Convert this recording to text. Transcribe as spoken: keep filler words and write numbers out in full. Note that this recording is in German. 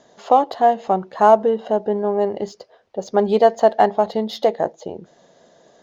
Vorteil von Kabelverbindungen ist, dass man jederzeit einfach den Stecker ziehen kann.